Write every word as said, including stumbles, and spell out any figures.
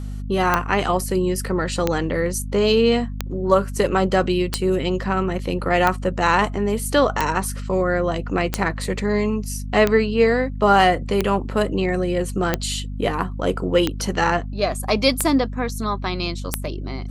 Yeah, I also use commercial lenders. They looked at my W two income, I think, right off the bat, and they still ask for, like, my tax returns every year, but they don't put nearly as much, yeah, like, weight to that. Yes, I did send a personal financial statement.